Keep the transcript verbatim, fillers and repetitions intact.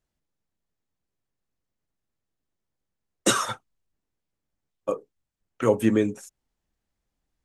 Obviamente,